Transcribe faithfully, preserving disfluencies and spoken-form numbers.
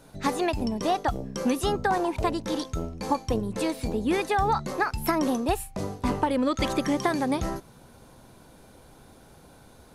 初めてのデート、無人島に二人きり、ほっぺにジュースで友情をのさんげんです。やっぱり戻ってきてくれたんだね。